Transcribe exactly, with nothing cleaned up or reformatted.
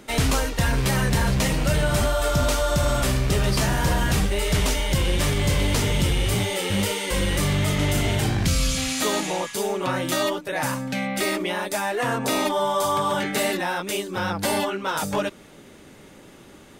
Cuántas ganas tengo yo de besarte. Como tú no hay otra que me haga el amor de la misma forma. Por